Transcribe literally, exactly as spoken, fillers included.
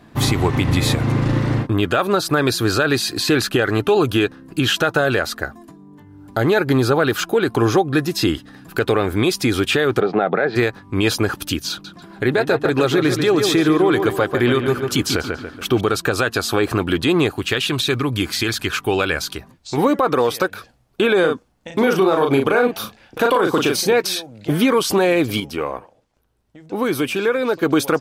Всего пятьдесят. Недавно с нами связались сельские орнитологи из штата Аляска. Они организовали в школе кружок для детей, в котором вместе изучают разнообразие местных птиц. Ребята предложили сделать серию роликов о перелетных птицах, чтобы рассказать о своих наблюдениях учащимся других сельских школ Аляски. Вы подросток или международный бренд, который хочет снять вирусное видео. Вы изучили рынок и быстро